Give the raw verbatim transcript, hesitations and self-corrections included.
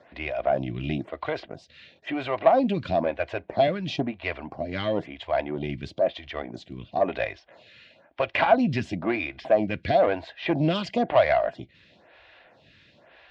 idea of annual leave for Christmas. She was replying to a comment that said parents should be given priority to annual leave, especially during the school holidays. But Callie disagreed, saying that parents should not get priority.